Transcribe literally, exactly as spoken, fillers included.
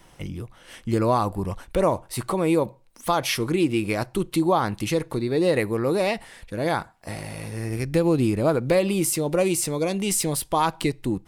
meglio, glielo auguro, però siccome io faccio critiche a tutti quanti, cerco di vedere quello che è, cioè raga, eh, che devo dire, vabbè, bellissimo, bravissimo, grandissimo, spacchi e tutto.